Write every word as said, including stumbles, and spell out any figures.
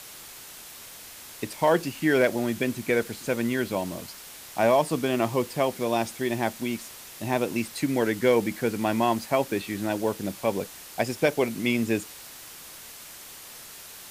It's hard to hear that when we've been together for seven years almost. I've also been in a hotel for the last three and a half weeks and have at least two more to go because of my mom's health issues and I work in the public. I suspect what it means is